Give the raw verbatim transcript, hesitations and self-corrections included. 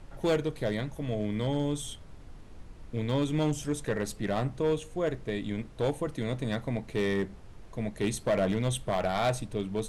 recuerdo que habían como unos unos monstruos que respiraban todos fuerte y un, todo fuerte y uno tenía como que como que dispararle unos parásitos. ¿Vos